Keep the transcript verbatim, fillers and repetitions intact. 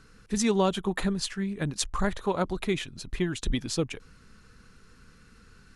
Physiological chemistry and its practical applications appears to be the subject.